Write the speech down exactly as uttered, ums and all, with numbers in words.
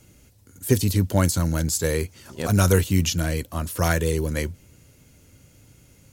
fifty-two points on Wednesday, yep. Another huge night on Friday when they